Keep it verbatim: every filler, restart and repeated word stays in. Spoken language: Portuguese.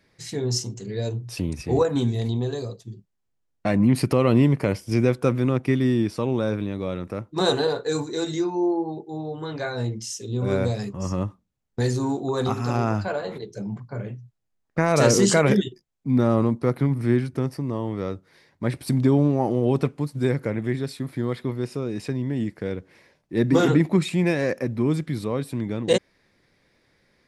filme, assim, tá ligado? Sim, Ou sim. anime, anime é legal também. Anime, você adora o anime, cara? Você deve estar vendo aquele Solo Leveling agora, não tá? Mano, eu, eu li o, o mangá antes, eu li o É, mangá antes. aham. Mas o, o anime tá bom pra Ah, caralho, velho, tá bom pra caralho. Você cara, eu- assiste cara, anime? não, não, pior que eu não vejo tanto não, velho. Mas tipo, você me deu uma, uma outra puta ideia, cara. Em vez de assistir o filme, eu acho que eu vou ver essa, esse anime aí, cara. É bem, é bem Mano, curtinho, né? É, é doze episódios, se não me engano.